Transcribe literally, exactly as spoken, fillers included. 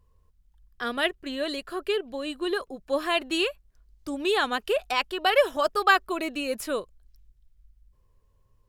আমার প্রিয় লেখকের বইগুলো উপহার দিয়ে তুমি আমাকে একেবারে হতবাক করে দিয়েছো!